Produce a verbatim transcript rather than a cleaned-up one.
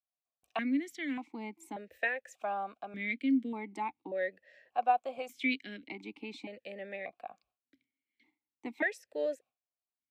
I'm going to start off with some facts from American Board dot org about the history of education in America. The first schools